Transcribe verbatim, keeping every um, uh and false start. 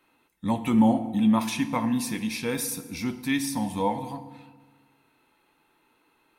Lentement, il marchait parmi ces richesses jetées sans ordre.